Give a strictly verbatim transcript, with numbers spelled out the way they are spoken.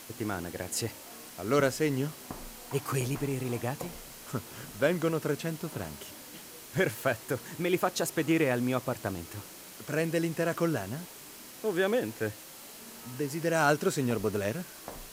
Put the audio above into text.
Settimana, grazie. Allora segno? E quei libri rilegati? Vengono trecento franchi. Perfetto, me li faccia spedire al mio appartamento. Prende l'intera collana? Ovviamente. Desidera altro, signor Baudelaire?